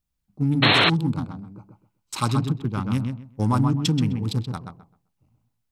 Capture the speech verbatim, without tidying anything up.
국민들 소진가 아닙니까? 사전투표장에 오만 육천 명이 오셨다고.